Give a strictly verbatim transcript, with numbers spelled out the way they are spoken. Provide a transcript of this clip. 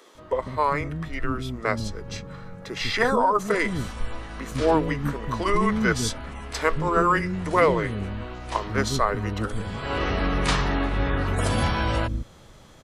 behind Peter's message, to share our faith before we conclude this temporary dwelling on this side of eternity.